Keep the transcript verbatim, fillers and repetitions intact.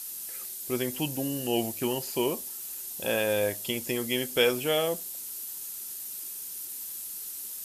Por exemplo, o Doom novo que lançou, é, quem tem o Game Pass já